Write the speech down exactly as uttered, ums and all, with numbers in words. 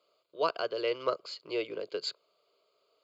What Are The landmarks near United